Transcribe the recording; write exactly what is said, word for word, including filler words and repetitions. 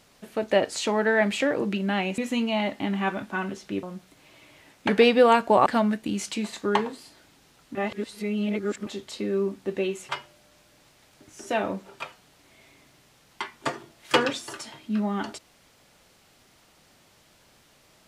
foot that's shorter, I'm sure it would be nice. Using it and haven't found it to be able. Your baby lock will come with these two screws. So you need to group it to the base. So first you want